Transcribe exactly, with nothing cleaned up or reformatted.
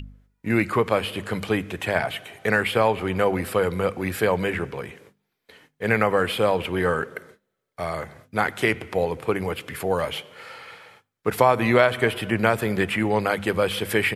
You equip us to complete the task. In ourselves, we know we fail, we fail miserably. In and of ourselves, we are uh, not capable of putting what's before us. But Father, you ask us to do nothing that you will not give us sufficient